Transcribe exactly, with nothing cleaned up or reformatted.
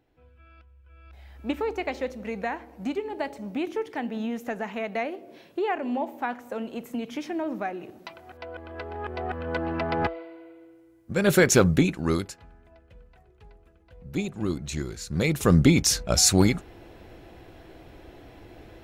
Before we take a short breather, did you know that beetroot can be used as a hair dye? Here are more facts on its nutritional value. Benefits of beetroot. Beetroot juice made from beets, a sweet,